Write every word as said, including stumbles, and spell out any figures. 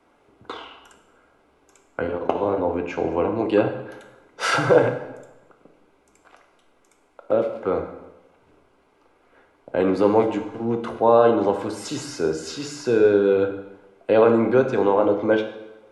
Alors, en veux-tu, en voilà mon gars. Hop. Allez, il nous en manque du coup trois, il nous en faut six. six euh, Iron Ingot et on aura notre match